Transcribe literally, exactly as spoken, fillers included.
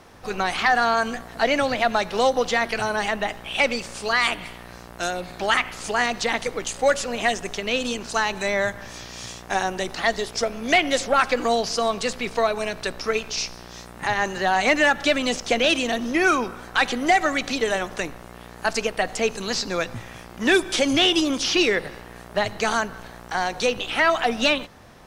with my hat on. I didn't only have my global jacket on, I had that heavy flag, uh, black flag jacket, which fortunately has the Canadian flag there. And they had this tremendous rock and roll song just before I went up to preach. And I ended up giving this Canadian a new, I can never repeat it, I don't think. I have to get that tape and listen to it. New Canadian cheer that God uh, gave me. How a Yankee